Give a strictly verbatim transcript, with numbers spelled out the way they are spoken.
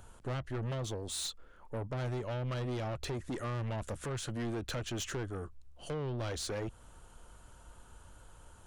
Drop your muzzles, or by the Almighty I'll take the arm off the first of you that touches trigger. Hold, I say.